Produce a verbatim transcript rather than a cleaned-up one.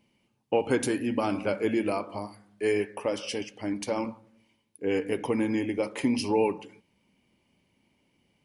ophethe ibandla elilapha eChristchurch Pinetown ekhoneni lika Kings Road